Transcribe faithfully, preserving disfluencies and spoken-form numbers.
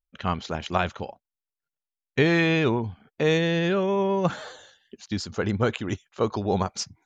com slash live call. Ayo, ayo. Let's do some Freddie Mercury vocal warm-ups.